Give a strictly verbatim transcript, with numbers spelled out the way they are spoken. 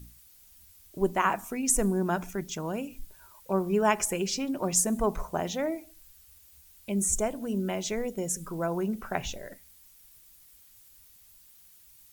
Would that free some room up for joy or relaxation or simple pleasure? Instead, we measure this growing pressure.